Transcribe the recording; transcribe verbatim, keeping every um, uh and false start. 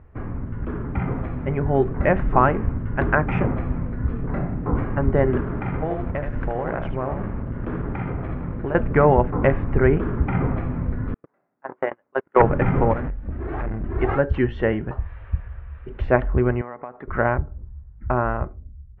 and you hold F five and action, and then hold F four as well, let go of F three, and then let go of F four, and it lets you save exactly when you're about to grab. Uh,